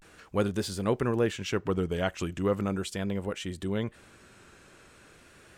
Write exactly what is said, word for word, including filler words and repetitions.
Whether this is an open relationship, whether they actually do have an understanding of what she's doing,